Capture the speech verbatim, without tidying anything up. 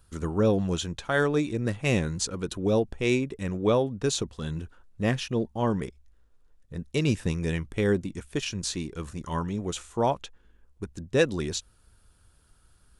The realm was entirely in the hands of its well-paid and well-disciplined national army, and anything that impaired the efficiency of the army was fraught with the deadliest